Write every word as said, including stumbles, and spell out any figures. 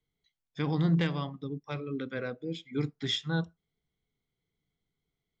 Ve onun devamında bu paralarla beraber yurt dışına